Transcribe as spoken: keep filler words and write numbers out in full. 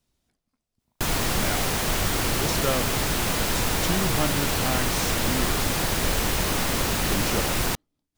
Now, this stuff is two hundred times sweeter than sugar.